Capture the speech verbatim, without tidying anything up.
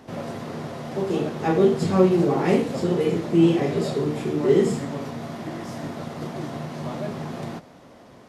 Okay, I won't tell you why, so basically I just go through this.